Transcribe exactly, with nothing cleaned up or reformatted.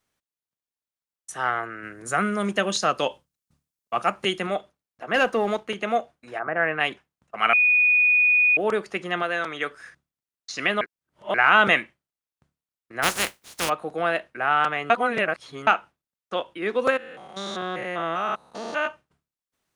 散々飲み倒した後、分かっていても、ダメだと思っていても、やめられない、止まらない、暴力的なまでの魅力、締めのラーメン。なぜ人はここまでラーメンにこれらきんだということで、